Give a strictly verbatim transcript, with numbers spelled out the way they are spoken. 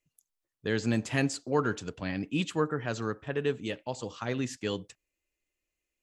There's an intense order to the plan. Each worker has a repetitive yet also highly skilled